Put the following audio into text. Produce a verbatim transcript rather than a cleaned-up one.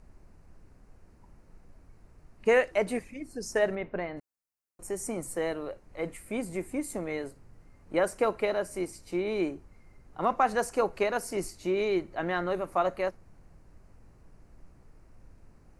Porque é difícil série me prender. Vou ser sincero, é difícil, difícil mesmo. E as que eu quero assistir, a maior parte das que eu quero assistir, a minha noiva fala que é